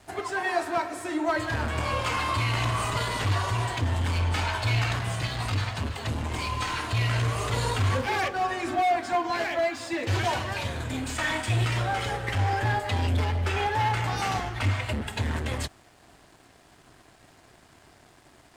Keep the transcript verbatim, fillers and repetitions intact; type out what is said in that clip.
Put your hands where I can see you right now. If you don't know these words, your life ain't shit. Come on. Inside take all the color, make it feel at home.